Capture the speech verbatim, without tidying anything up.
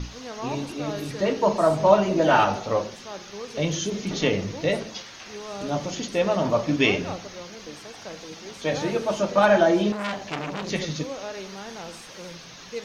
il, il tempo fra un polling e l'altro è insufficiente, il nostro sistema non va più bene. Cioè se io posso fare la in che mi dice se